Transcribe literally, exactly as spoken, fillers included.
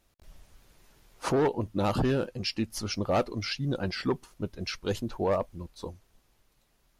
Vor und nachher entsteht zwischen Rad und Schiene ein Schlupf mit entsprechend hoher Abnutzung.